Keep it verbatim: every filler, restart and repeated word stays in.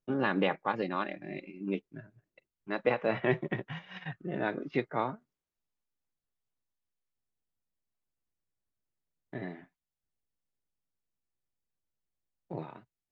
nó làm đẹp quá rồi nó lại, lại nghịch, nó nó tét ra. Nên là cũng chưa có. À, ủa